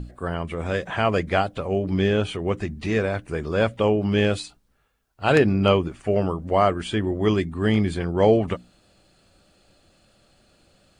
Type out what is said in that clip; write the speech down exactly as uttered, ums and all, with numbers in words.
backgrounds or how they got to Ole Miss or what they did after they left Ole Miss. I didn't know that former wide receiver Willie Green is enrolled